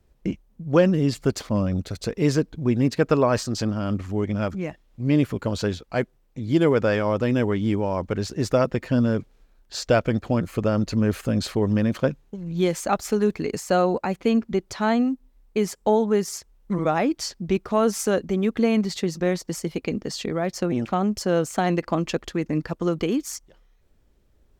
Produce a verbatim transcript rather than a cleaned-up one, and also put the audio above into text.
when is the time to, to, is it, we need to get the license in hand before we can have yeah. meaningful conversations. I, you know where they are, they know where you are, but is, is that the kind of stepping point for them to move things forward meaningfully? Yes, absolutely. So I think the time is always right, because uh, the nuclear industry is a very specific industry, right? So you can't uh, sign the contract within a couple of days. Yeah.